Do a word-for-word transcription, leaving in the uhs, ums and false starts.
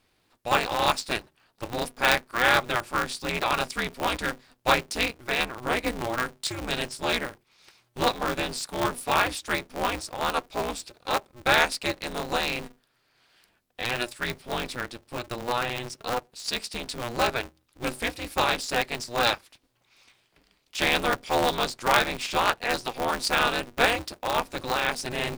by Austin. The Wolfpack grabbed their first lead on a three-pointer by Tate Van Regenmoorder two minutes later. Lutmer then scored five straight points on a post-up basket in the lane and a three-pointer to put the Lions up sixteen to eleven with fifty-five seconds left. Chandler Poloma's driving shot as the horn sounded banked off the glass and in